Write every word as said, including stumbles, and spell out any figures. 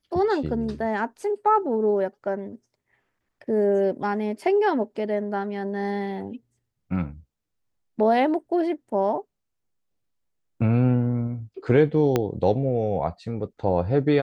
또는 그치. 근데 아침밥으로 약간 그 만약에 챙겨 먹게 된다면은 음. 뭐 해 먹고 싶어? 음, 그래도 너무 아침부터 헤비한